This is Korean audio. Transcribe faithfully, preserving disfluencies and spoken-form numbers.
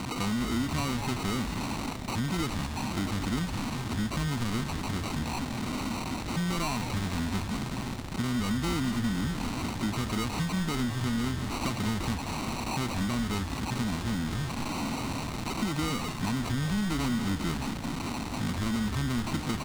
저는 의사였었어요. 한국에서 의사들은 질환의사를 가졌습니다. 힘내라 가지고 있었습니다. 이런 연대 의사들은 의사들의 환상적인 세상을 따들어서 그 진단을 구성하셨는데, 특히 이제 많은 공부를 한 의들, 그런 판단을 했을 때